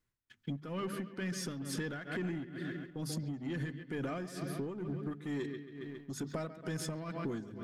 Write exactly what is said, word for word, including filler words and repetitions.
Então eu fico pensando, será que ele conseguiria recuperar esse fôlego? Porque você para para pensar uma coisa.